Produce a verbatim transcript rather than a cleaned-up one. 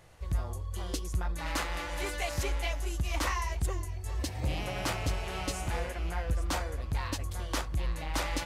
You know, ease my mind. It's that shit that we get high to. Yes, murder, murder, murder. Gotta keep your mind.